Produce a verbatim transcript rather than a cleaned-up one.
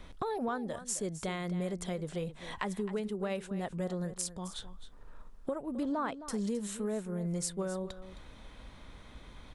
I wonder, said Dan meditatively, as we went away from that redolent spot, what it would be like to live forever in this world.